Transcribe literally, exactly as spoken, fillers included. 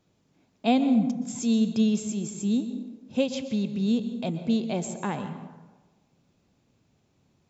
N C D C C, H P B and P S I.